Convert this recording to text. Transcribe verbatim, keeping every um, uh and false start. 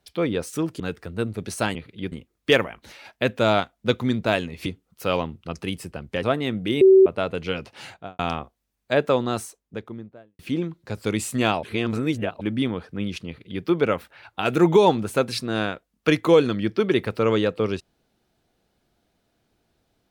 что я ссылки на этот контент в описании. Первое. Это документальный фильм в целом на тридцать пять названием Being Potato Jet. Это у нас документальный фильм, который снял любимых нынешних ютуберов, о другом достаточно прикольном ютубере, которого я тоже